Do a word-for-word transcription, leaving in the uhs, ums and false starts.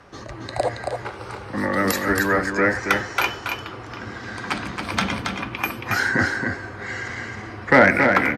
I know that was pretty rough right there. Probably not good.